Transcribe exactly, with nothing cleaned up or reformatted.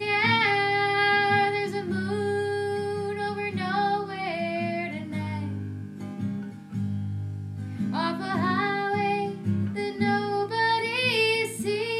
Yeah, there's a moon over nowhere tonight, off a highway that nobody sees.